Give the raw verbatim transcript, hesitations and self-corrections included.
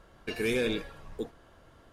recrea el